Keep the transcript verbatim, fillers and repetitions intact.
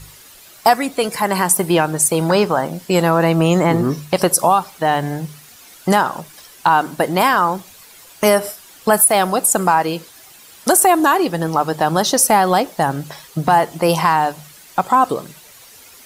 everything kind of has to be on the same wavelength. You know what I mean? And mm-hmm. if it's off, then no. Um, but now, if, let's say I'm with somebody, let's say I'm not even in love with them. Let's just say I like them, but they have a problem.